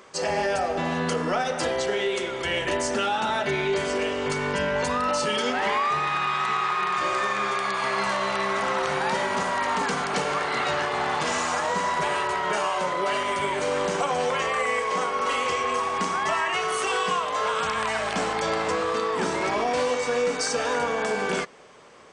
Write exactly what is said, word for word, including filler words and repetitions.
Tell the right to dream, and it's not easy to get. No way away from me, but it's alright. You can all take sound.